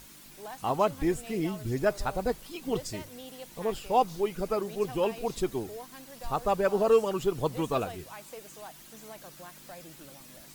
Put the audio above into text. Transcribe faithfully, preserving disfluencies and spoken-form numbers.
আমার ডেস্কে এই ভেজা ছাতাটা কি করছে? আমার সব বই খাতার উপর জল পড়ছে তো। ছাতা ব্যবহারেও মানুষের ভদ্রতা লাগে।